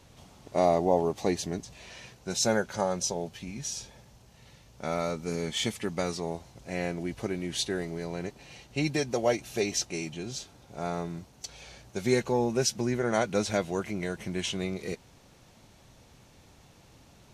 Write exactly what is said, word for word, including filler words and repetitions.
uh, well, replacements. The center console piece, uh, the shifter bezel, and we put a new steering wheel in it. He did the white face gauges. Um, the vehicle, this, believe it or not, does have working air conditioning. It